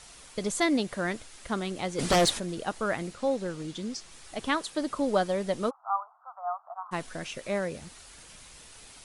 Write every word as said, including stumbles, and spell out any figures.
The descending current, coming as it does from the upper and colder regions, accounts for the cool weather that most always prevails at a high-pressure area.